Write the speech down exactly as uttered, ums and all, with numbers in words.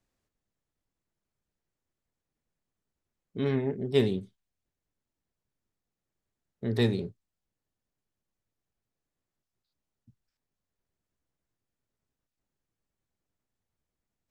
Uhum, entendi. Entendi.